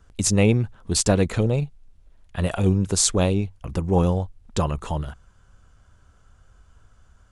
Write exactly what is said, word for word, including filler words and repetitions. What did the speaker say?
Its name was Stadacone, and it owned the sway of the royal Donnacona.